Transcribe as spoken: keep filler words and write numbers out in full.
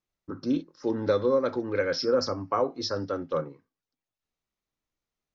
Fortí fundador de la Congregació de Sant Pau i Sant Antoni.